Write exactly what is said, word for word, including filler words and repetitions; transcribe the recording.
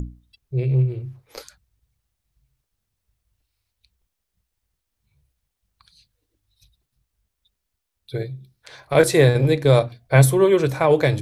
嗯嗯嗯。对，而且那个反正苏州就是它，我感觉。